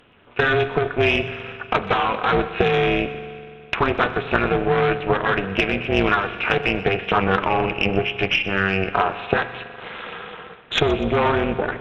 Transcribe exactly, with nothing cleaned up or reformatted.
fairly quickly. About, I would say, twenty-five percent of the words were already given to me when I was typing based on their own English dictionary uh, set. So we can go in there.